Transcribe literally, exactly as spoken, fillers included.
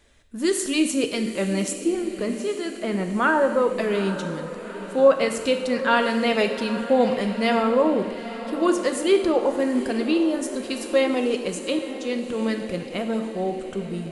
This Lizzie and Ernestine considered an admirable arrangement, for as Captain Allen never came home and never wrote, he was as little of an inconvenience to his family as any gentleman can ever hope to be.